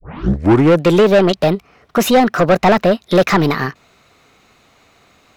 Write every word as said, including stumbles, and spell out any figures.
ᱵᱩᱨᱤᱭᱟᱹ ᱫᱤल्ᱞᱤ ᱨᱮ ᱢᱤᱫᱴᱮᱱ ᱠᱩᱥᱤᱭᱟᱱ ᱠᱷᱚᱵᱚᱨ ᱛᱟᱞᱟᱛᱮ ᱞᱮᱠᱷᱟ ᱢᱮᱱᱟᱜᱼᱟ।